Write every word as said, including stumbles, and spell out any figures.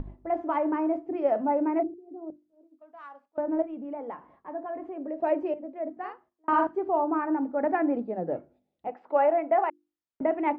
Plus Y minus three Y minus three whole square equal to R square എന്നുള്ള രീതിയിലല്ല. അതൊക്കെ അവർ simplify ചെയ്തിട്ട് എടുത്ത ലാസ്റ്റ് ഫോം ആണ് നമുക്കിവിടെ തന്നിരിക്കുന്നത്. എക്സ് സ്ക്വയർ ഉണ്ട്, വൈ ഉണ്ട്, പിന്നെ